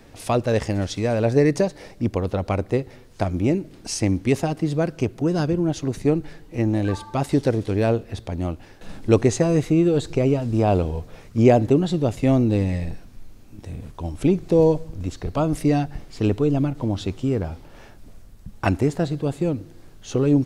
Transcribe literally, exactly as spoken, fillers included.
falta de generosidad de las derechas y, por otra parte, también se empieza a atisbar que pueda haber una solución en el espacio territorial español. Lo que se ha decidido es que haya diálogo y ante una situación de, de conflicto, discrepancia, se le puede llamar como se quiera. Ante esta situación solo hay un